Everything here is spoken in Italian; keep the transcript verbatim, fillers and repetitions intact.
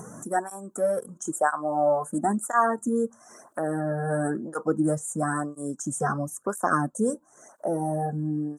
Effettivamente ci siamo fidanzati, ehm, dopo diversi anni ci siamo sposati, ehm,